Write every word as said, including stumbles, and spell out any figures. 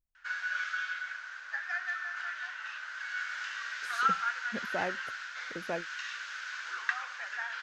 Exacto, exacto.